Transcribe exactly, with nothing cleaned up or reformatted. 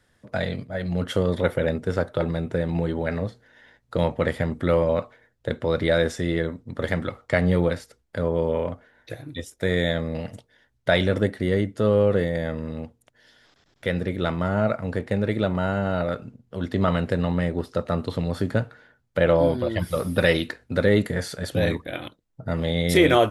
Hay, hay muchos referentes actualmente muy buenos, como por ejemplo, te podría decir, por ejemplo, Kanye West o Ya. este mm, Tyler, the Creator, em, Kendrick Lamar, aunque Kendrick Lamar últimamente no me gusta tanto su música, pero por Mm, ejemplo, Drake, Drake es, es muy bueno. Drake, ah. A Sí, mí, no,